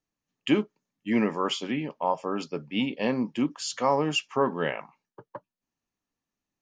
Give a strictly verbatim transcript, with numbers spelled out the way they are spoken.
Duke University offers the B N Duke Scholars Program.